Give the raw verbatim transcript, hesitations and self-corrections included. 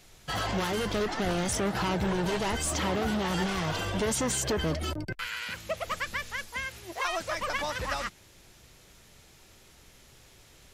Why would they play a so-called movie that's titled Mad Mad? This is stupid. That was like supposed to know.